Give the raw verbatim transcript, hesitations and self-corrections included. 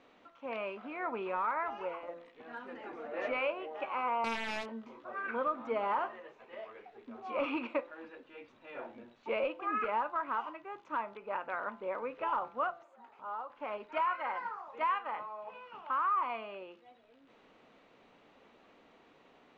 Okay, here we are with Jake and little Deb. Jake, Jake and Deb are having a good time together. There we go. Whoops. Okay, Devin. Devin. Hi.